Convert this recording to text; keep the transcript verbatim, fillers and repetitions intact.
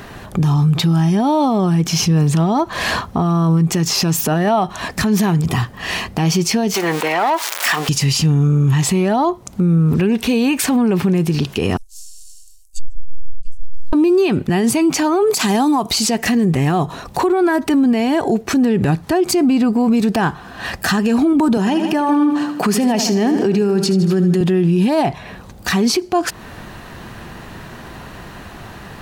너무 좋아요 해주시면서 어, 문자 주셨어요. 감사합니다. 날씨 추워지는데요. 감기 조심하세요. 음, 롤케이크 선물로 보내드릴게요. 현미님, 난생 처음 자영업 시작하는데요. 코로나 때문에 오픈을 몇 달째 미루고 미루다 가게 홍보도 할 겸 고생하시는 의료진분들을 위해 간식 박스